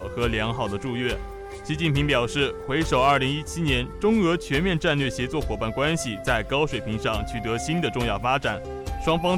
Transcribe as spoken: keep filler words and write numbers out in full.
和良好的祝愿。习近平表示，回首二零一七年，中俄全面战略协作伙伴关系在高水平上取得新的重要发展，双方